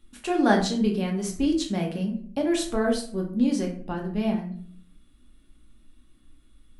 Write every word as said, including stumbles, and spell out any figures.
After luncheon began the speech-making, interspersed with music by the band.